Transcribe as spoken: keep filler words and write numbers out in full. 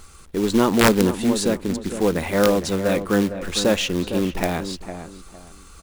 It was not more than a few seconds before the heralds of that grim procession came past.